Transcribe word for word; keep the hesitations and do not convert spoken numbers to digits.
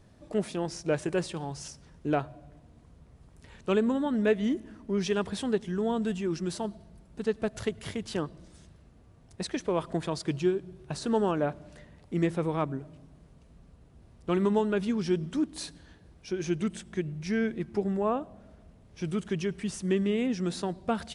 confiance-là, cette assurance-là. Dans les moments de ma vie où j'ai l'impression d'être loin de Dieu, où je me sens peut-être pas très chrétien, est-ce que je peux avoir confiance que Dieu, à ce moment-là, il m'est favorable? Dans les moments de ma vie où je doute, je, je doute que Dieu est pour moi, je doute que Dieu puisse m'aimer, je me sens parti